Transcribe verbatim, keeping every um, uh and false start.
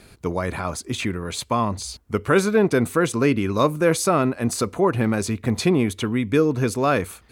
The White House issued a response. The President and First Lady love their son and support him as he continues to rebuild his life.